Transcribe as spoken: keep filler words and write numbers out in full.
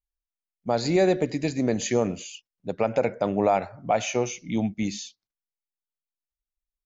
Masia de petites dimensions, de planta rectangular, baixos i un pis.